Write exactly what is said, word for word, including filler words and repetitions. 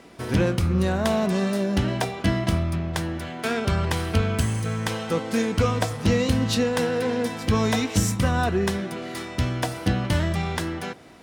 Drewniane to tylko zdjęcie twoich starych